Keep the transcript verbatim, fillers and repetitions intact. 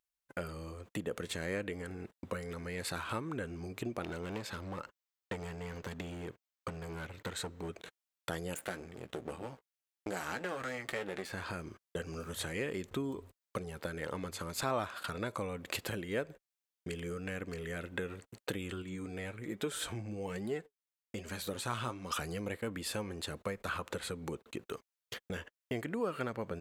uh, tidak percaya dengan apa yang namanya saham, dan mungkin pandangannya sama dengan yang tadi pendengar tersebut tanyakan gitu, bahwa nggak ada orang yang kaya dari saham. Dan menurut saya itu pernyataan yang amat sangat salah, karena kalau kita lihat milioner, miliarder, triliuner itu semuanya investor saham, makanya mereka bisa mencapai tahap tersebut gitu. Nah, yang kedua, kenapa penting?